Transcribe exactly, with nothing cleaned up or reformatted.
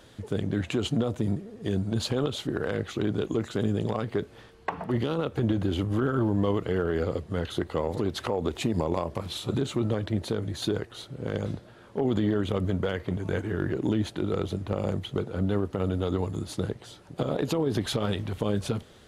thing. There's just nothing in this hemisphere, actually, that looks anything like it. We got up into this very remote area of Mexico. It's called the Chimalpas. This was nineteen seventy-six, and over the years I've been back into that area at least a dozen times, but I've never found another one of the snakes. Uh, it's always exciting to find something